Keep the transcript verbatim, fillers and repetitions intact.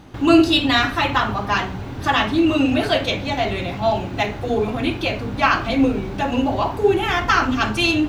มึงคิดนะใครต่ำกว่ากันขนาดที่มึงไม่เคยเก็บที่อะไรเลยในห้องแต่กูเป็นคนที่เก็บทุกอย่างให้มึงแต่มึงบอกว่ากูเนี่ยนะต่ำถามจริง